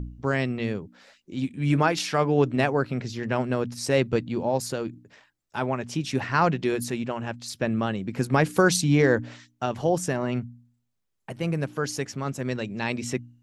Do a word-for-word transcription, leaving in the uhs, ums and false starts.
brand new. You, you might struggle with networking because you don't know what to say, but you also, I want to teach you how to do it so you don't have to spend money. Because my first year of wholesaling, I think in the first six months, I made like ninety-six